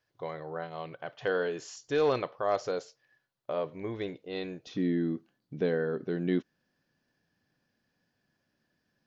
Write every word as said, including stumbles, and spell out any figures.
going around. Aptera is still in the process of moving into their their new